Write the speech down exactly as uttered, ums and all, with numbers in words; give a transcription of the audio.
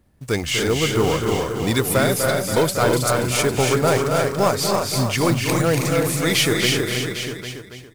Things ship adore. Need it fast? Most items can ship overnight. Plus, enjoy guaranteed free shipping.